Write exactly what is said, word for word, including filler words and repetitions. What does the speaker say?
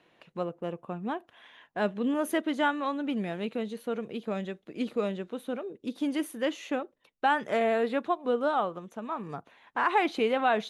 balıkları koymak. E, Bunu nasıl yapacağımı onu bilmiyorum. İlk önce sorum ilk önce ilk önce bu sorum. İkincisi de şu. Ben e, Japon balığı aldım, tamam mı? Ha, her şeyde var işte.